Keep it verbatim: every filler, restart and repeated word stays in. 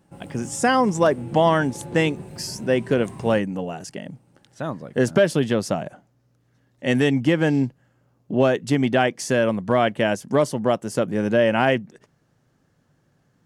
Because it sounds like Barnes thinks they could have played in the last game. Sounds like Especially that. Josiah. And then given what Jimmy Dykes said on the broadcast, Russell brought this up the other day, and I